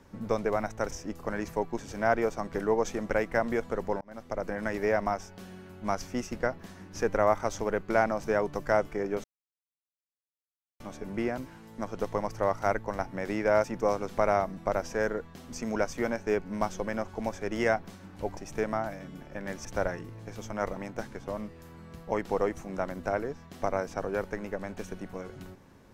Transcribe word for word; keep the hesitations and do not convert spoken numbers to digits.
dónde van a estar con el ISFocus escenarios, aunque luego siempre hay cambios, pero por lo menos para tener una idea más, más física. Se trabaja sobre planos de AutoCAD que ellos nos envían. Nosotros podemos trabajar con las medidas situados para, para hacer simulaciones de más o menos cómo sería el sistema en, en el estar ahí. Esas son herramientas que son hoy por hoy fundamentales para desarrollar técnicamente este tipo de eventos.